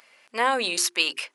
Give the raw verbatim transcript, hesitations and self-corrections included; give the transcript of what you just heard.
Now you speak.